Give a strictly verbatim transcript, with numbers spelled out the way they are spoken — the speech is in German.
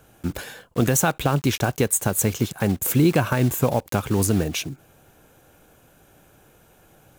Und deshalb plant die Stadt jetzt tatsächlich ein Pflegeheim für obdachlose Menschen.